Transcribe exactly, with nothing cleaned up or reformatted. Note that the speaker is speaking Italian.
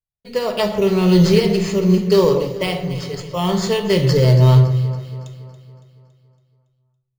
La cronologia di fornitori, tecnici e sponsor del Genoa.